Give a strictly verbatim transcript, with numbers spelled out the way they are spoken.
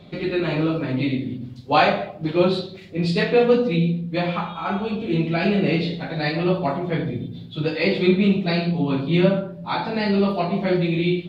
at an angle of ninety degrees. Why? Because in step number three, we are going to incline an edge at an angle of forty-five degrees. So the edge will be inclined over here at an angle of forty-five degrees.